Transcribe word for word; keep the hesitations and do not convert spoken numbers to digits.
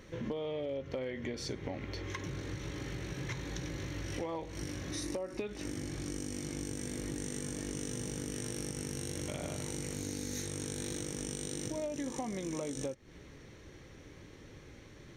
but I guess it won't. Well, started. Uh, why are you humming like that?